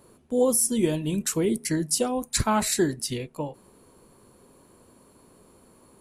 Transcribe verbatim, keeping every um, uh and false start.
波丝园鳞垂直交叉式结构。